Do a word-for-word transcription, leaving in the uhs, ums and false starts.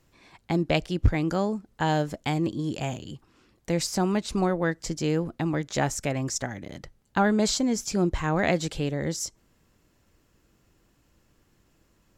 and Becky Pringle of N E A. There's so much more work to do, and we're just getting started. Our mission is to empower educators